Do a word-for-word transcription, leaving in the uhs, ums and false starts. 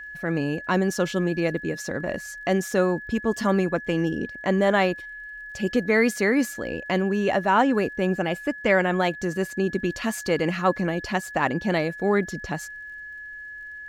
for me. I'm in social media to be of service. And so people tell me what they need. And then I take it very seriously and we evaluate things. And I sit there and I'm like, does this need to be tested? And how can I test that? And can I afford to test?